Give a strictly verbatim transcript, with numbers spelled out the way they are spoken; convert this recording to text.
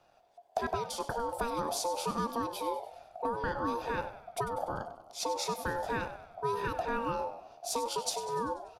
特别指控犯有刑事恶作剧、鲁莽危害、纵火、刑事妨害、危害他人、刑事侵入、